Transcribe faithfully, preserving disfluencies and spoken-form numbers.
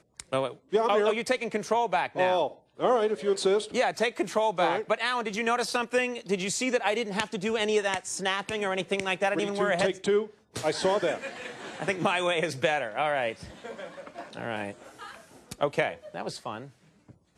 Oh, yeah, I'm oh, here. Oh, you're taking control back now. Oh. All right, if you insist. Yeah, take control back. Right. But, Alan, did you notice something? Did you see that I didn't have to do any of that snapping or anything like that? I didn't even wear a headset. Take two? I saw that. I think my way is better. All right. All right. Okay, that was fun.